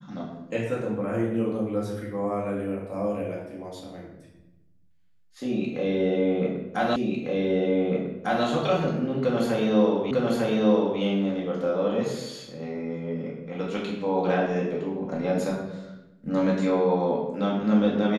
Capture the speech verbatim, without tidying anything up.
No. Esta temporada Inter no clasificó a la Libertadores, lastimosamente. Sí, eh, a, no- sí, eh, a nosotros nunca nos ha ido bien, nunca nos ha ido bien en Libertadores. Eh, el otro equipo grande de Perú, Alianza, no metió, no, no, me- no